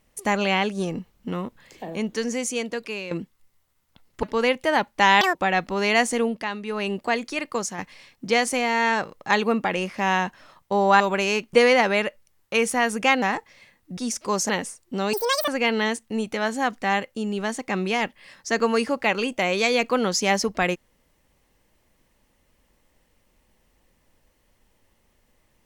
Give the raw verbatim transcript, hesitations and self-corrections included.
estarle a alguien, ¿no? Claro. Entonces siento que para poderte adaptar, para poder hacer un cambio en cualquier cosa, ya sea algo en pareja o sobre, debe de haber esas ganas, cosas, ¿no? Y si no hay esas ganas, ni te vas a adaptar y ni vas a cambiar. O sea, como dijo Carlita, ella ya conocía a su pareja.